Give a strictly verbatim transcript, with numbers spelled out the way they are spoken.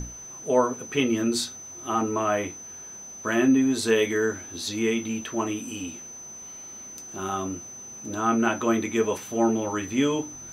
or opinions on my brand new Zager Z A D twenty E. Um, now I'm not going to give a formal review